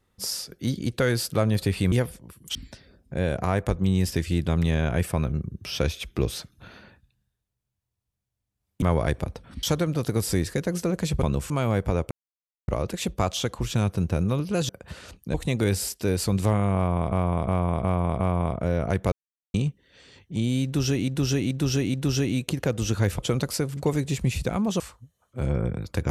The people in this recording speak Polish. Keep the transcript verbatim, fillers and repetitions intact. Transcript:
I, i to jest dla mnie w tej chwili... Ja, a iPad mini jest w tej chwili dla mnie iPhone'em sześć plus. Mały iPad. Szedłem do tego stoiska i tak z daleka się panów. Mają iPada Pro, ale tak się patrzę, kurczę, na ten ten. No leży. Obok niego jest, są dwa a, a, a, a, iPady mini i duży, i duży, i duży, i duży, i kilka dużych iPhone'ów. Tak sobie w głowie gdzieś mi świta, a może tego